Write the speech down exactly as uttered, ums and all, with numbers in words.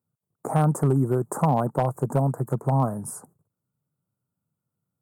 Cantilever type orthodontic appliance.